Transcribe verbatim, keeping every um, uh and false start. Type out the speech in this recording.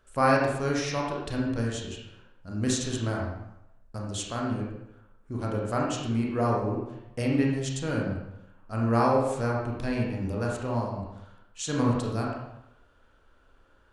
fired the first shot at ten paces and missed his man, and the Spaniard, who had advanced to meet Raoul, aimed in his turn, and Raoul felt a pain in the left arm, similar to that